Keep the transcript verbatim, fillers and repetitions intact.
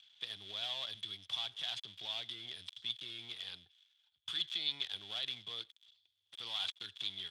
and well and doing podcasts and blogging and speaking and preaching and writing books for the last thirteen years.